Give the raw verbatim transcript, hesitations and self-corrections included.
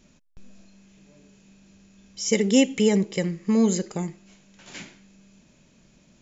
сергей пенкин музыка